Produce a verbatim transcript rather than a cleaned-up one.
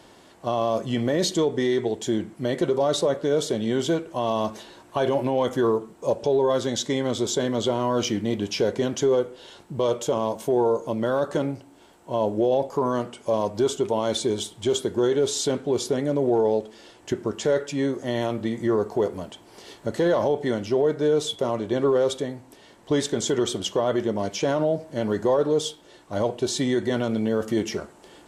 Uh, you may still be able to make a device like this and use it. Uh, I don't know if your uh, polarizing scheme is the same as ours. You need to check into it. But uh, for American uh, wall current, uh, this device is just the greatest, simplest thing in the world to protect you and the, your equipment. Okay, I hope you enjoyed this, found it interesting. Please consider subscribing to my channel, and regardless, I hope to see you again in the near future.